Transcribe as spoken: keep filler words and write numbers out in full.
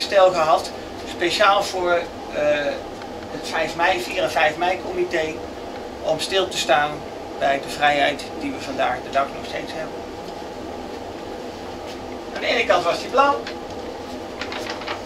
Stijl gehaald, speciaal voor uh, het vijf mei, vier en vijf mei comité, om stil te staan bij de vrijheid die we vandaag de dag nog steeds hebben. Aan de ene kant was die blauw,